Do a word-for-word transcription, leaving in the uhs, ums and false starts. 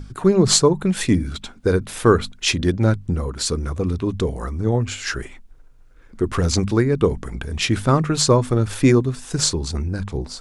The queen was so confused that at first she did not notice another little door in the orange tree. But presently it opened, and she found herself in a field of thistles and nettles.